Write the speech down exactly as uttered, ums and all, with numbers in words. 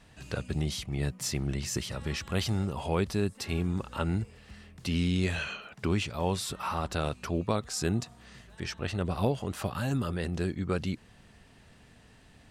Da bin ich mir ziemlich sicher. Wir sprechen heute Themen an, die durchaus harter Tobak sind. Wir sprechen aber auch und vor allem am Ende über die